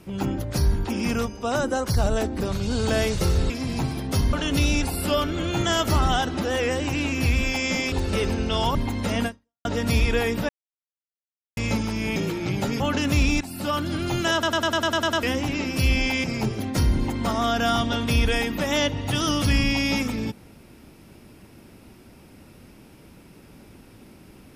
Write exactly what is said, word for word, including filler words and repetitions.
இருப்பதால் கலக்கமில்லை. நீர் சொன்ன வார்த்தையை என்னோடு எனக்காக நிறைவே நீர் சொன்ன மாறாமல் நிறைவேற்றுவீ.